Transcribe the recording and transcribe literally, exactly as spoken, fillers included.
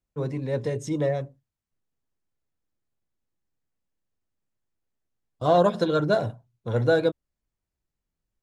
دي اللي هي بتاعت سينا يعني. اه رحت الغردقه، الغردقه جنب.